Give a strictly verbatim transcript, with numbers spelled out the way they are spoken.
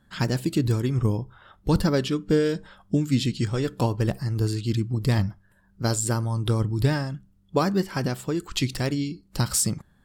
هدفی که داریم رو با توجه به اون ویژگی‌های قابل اندازه‌گیری بودن و زماندار بودن باید به هدف‌های کوچکتری تقسیم.